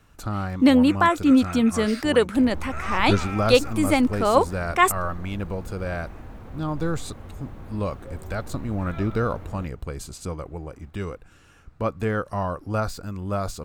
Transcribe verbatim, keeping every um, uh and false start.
नोंनि पार्टीनि टीमजों गोरोबहोनो थाखाय cake डिजाइनखौ Now, there's, look, if that's something you want to do, there are plenty of places still that will let you do it. But there are less and less